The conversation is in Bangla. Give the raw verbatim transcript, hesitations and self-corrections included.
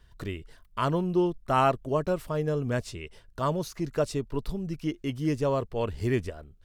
আনন্দ তার কোয়ার্টার ফাইনাল ম্যাচে কামস্কির কাছে প্রথম দিকে এগিয়ে যাওয়ার পর হেরে যান।